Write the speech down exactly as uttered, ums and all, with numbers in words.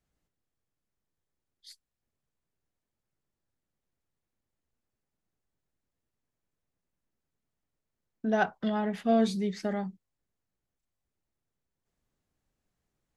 لا، معرفهاش دي بصراحة.